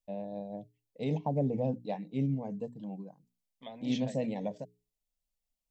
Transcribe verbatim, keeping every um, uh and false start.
ايه الحاجه اللي جاهز، يعني ايه المعدات اللي موجوده عندك؟ ما ايه عنديش مثلا، حاجة. يعني لو فتحت